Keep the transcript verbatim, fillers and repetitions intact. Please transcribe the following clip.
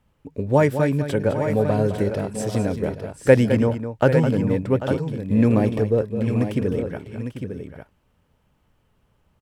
Wifi ꯅꯠꯇ꯭ꯔꯒ mobile data ꯁꯤꯖꯤꯟꯅꯕ꯭ꯔꯥ? ꯀꯔꯤꯒꯤꯅꯣ ꯑꯗꯣꯝꯅ ꯅꯦꯠꯋꯥꯔꯛꯀꯤ ꯅꯨꯡꯉꯥꯏꯇꯕ ꯊꯦꯡꯅꯈꯤꯕ ꯂꯩꯕ꯭ꯔꯥ?